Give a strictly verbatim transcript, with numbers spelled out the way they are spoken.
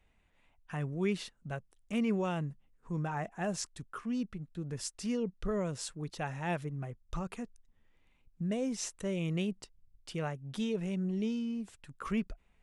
I wish that anyone whom I ask to creep into the steel purse which I have in my pocket may stay in it till I give him leave to creep